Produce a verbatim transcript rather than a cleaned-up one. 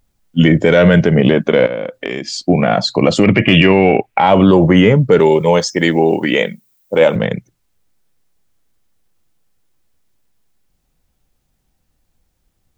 Literalmente mi letra es un asco. La suerte que yo hablo bien, pero no escribo bien, realmente.